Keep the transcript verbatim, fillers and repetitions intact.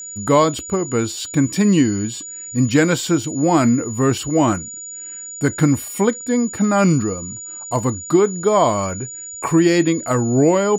God's purpose continues in Genesis one, verse one. The conflicting conundrum of a good God creating a royal